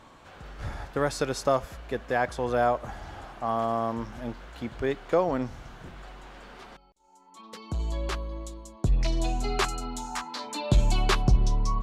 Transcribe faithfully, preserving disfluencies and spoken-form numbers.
the rest of the stuff, get the axles out, um, and keep it going.